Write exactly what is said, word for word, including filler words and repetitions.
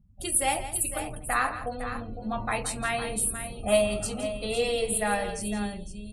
quiser se conectar com uma parte mais é, de limpeza, de